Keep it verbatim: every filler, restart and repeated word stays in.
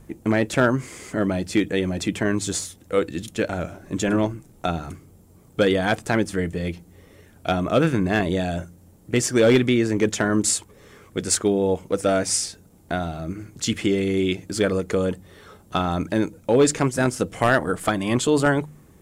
my term or my two uh, yeah, my two turns just uh, in general. Um, but yeah, at the time it's very big. Um, other than that, yeah, basically all you got to be is in good terms with the school, with us. Um, G P A has got to look good, um, and it always comes down to the part where financials aren't